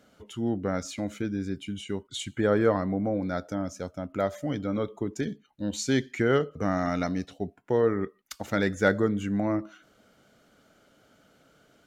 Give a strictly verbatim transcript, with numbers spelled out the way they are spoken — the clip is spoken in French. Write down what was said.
Surtout, ben, si on fait des études sur, supérieures, à un moment, on atteint un certain plafond. Et d'un autre côté, on sait que ben, la métropole, enfin l'Hexagone du moins,